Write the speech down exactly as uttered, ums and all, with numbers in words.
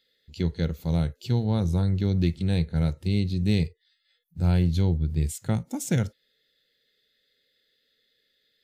que eu quero falar. 今日は残業できないから定時で大丈夫ですか? Tá certo.